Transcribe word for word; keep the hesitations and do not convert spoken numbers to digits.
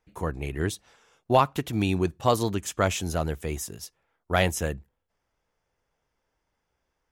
coordinators walked up to me with puzzled expressions on their faces. Ryan said,